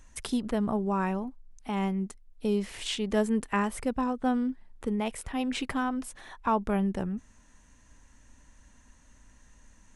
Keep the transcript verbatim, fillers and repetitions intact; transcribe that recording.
keep them a while, and if she doesn't ask about them the next time she comes, I'll burn them.